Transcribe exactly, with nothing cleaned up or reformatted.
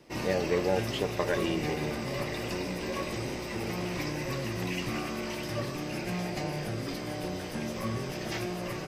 Yan, ganyan ko siya pakainin.